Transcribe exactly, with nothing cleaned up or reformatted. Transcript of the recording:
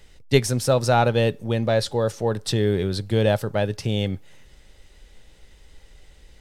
digs themselves out of it, win by a score of four to two. It was a good effort by the team.